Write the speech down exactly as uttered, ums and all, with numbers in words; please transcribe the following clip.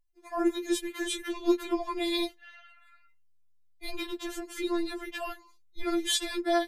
Part of it is because you're gonna look at all me and get a different feeling every time. You know, you stand back